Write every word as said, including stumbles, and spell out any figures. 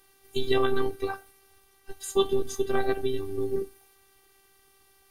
I llevant amb clar: et foto, et fotrà garbí el núvol.